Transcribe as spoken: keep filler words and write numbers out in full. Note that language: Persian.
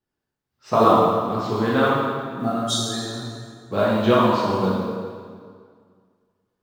سلام، من سهیلم منم سویلم. و اینجا مسافریم.